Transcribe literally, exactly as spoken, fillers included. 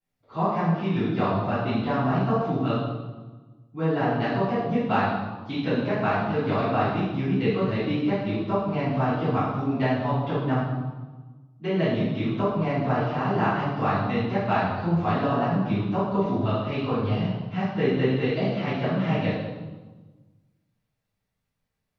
Khó khăn khi lựa chọn và tìm ra mái tóc phù hợp. Wellane đã có cách giúp bạn, chỉ cần các bạn theo dõi bài viết dưới để có thể biên các kiểu tóc ngang vai cho hoặc vuông đan hông trong năm. Đây là những kiểu tóc ngang vai khá là an toàn nên các bạn không phải lo lắng kiểu tóc có phù hợp hay không nhé. H T T P S hai chấm hai gạch